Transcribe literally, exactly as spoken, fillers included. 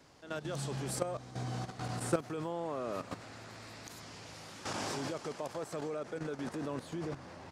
Rien à dire sur tout ça, simplement euh, je veux dire que parfois ça vaut la peine d'habiter dans le sud.